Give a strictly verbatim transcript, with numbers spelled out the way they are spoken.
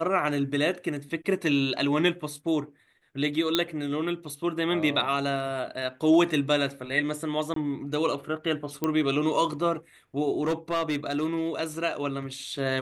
عن البلاد كانت فكرة الألوان الباسبور، اللي يجي يقول لك إن لون الباسبور دايما بيبقى اه. على آه، قوة البلد. فاللي هي مثلا معظم دول أفريقيا الباسبور بيبقى لونه أخضر، وأوروبا بيبقى لونه أزرق، ولا مش